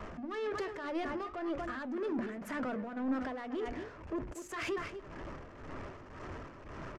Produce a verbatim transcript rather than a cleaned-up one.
म एउटा कार्यात्मक अनि आधुनिक भान्साघर बनाउनका लागि उत्साहित